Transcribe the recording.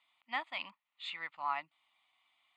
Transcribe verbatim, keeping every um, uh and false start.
"Nothing," she replied.